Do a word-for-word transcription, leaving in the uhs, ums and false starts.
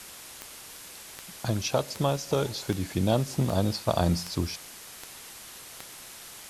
Ein Schatzmeister ist für die Finanzen eines Vereins zuständig.